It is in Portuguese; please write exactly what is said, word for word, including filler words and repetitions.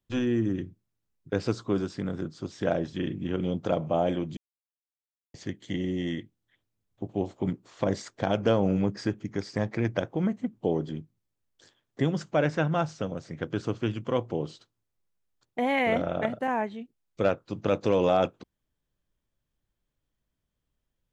de dessas coisas assim nas redes sociais, de, de reunião de trabalho, de isso que o povo com- faz cada uma que você fica sem acreditar. Como é que pode? Tem umas que parece armação, assim, que a pessoa fez de propósito, É, para verdade. para trollar